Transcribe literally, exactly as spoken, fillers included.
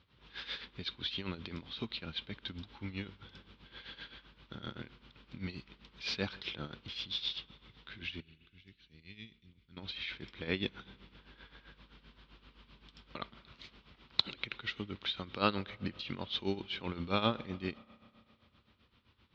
Et ce coup-ci, on a des morceaux qui respectent beaucoup mieux euh, mes cercles ici que j'ai créés. Et donc maintenant, si je fais play, voilà, on a quelque chose de plus sympa, donc avec des petits morceaux sur le bas et des